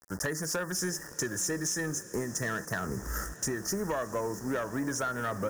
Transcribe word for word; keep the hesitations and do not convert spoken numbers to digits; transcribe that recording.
transportation services to the citizens in Tarrant County. To achieve our goals, we are redesigning our budget